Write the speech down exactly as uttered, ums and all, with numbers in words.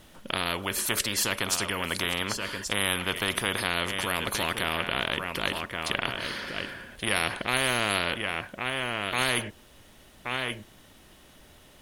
uh, with fifty seconds to go in the game, and that they could have ground the clock out. I, I, yeah, yeah, I, uh, yeah, I, uh, I, I.